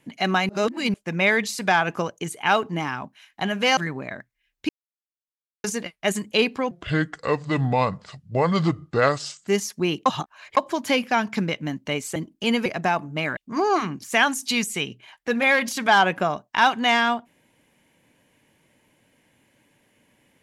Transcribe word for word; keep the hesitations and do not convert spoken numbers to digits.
and my going the marriage sabbatical is out now and available everywhere. People use it as an April pick of the month, one of the best this week. Oh, hopeful take on commitment. They say innovate about marriage. Mmm, sounds juicy. The marriage sabbatical out now.